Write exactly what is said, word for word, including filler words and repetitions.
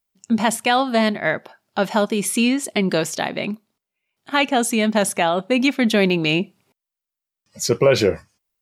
and Pascal Van Erp of Healthy Seas and Ghost Diving. Hi, Kelsey and Pascal. Thank you for joining me. It's a pleasure.